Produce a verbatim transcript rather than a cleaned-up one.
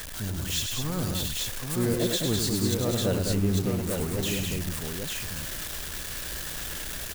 I am much surprised. For your excellency was not at a museum before yesterday.